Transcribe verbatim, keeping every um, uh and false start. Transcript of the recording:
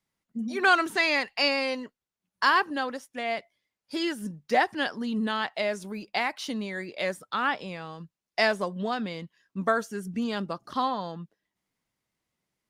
You know what I'm saying? And I've noticed that he's definitely not as reactionary as I am as a woman versus being the calm